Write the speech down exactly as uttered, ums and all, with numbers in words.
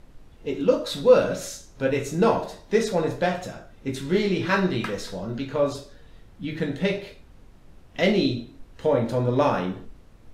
It looks worse, but it's not. This one is better. It's really handy, this one, because you can pick any point on the line